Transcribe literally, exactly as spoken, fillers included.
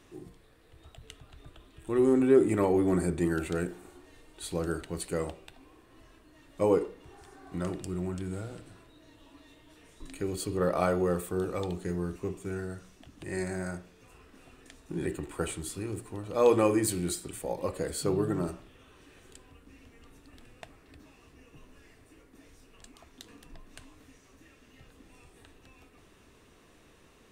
What do we want to do? You know what? We want to hit dingers, right? Slugger. Let's go. Oh, wait. No, we don't want to do that. Okay, let's look at our eyewear first. Oh, okay, we're equipped there. Yeah. We need a compression sleeve, of course. Oh, no, these are just the default. Okay, so we're going to...